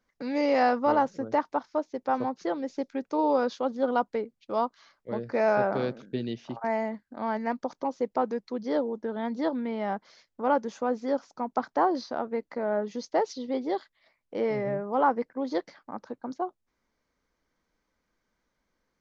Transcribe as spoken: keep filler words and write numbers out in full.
Mais euh, Ouais, voilà, se ouais. taire parfois, c'est pas Ça, mentir, mais c'est plutôt euh, choisir la paix, tu vois. ouais, Donc, ça peut euh, être bénéfique. ouais, ouais, l'important, c'est pas de tout dire ou de rien dire, mais euh, voilà, de choisir ce qu'on partage avec euh, justesse, je vais dire, et Mhm. euh, voilà, avec logique, un truc comme ça.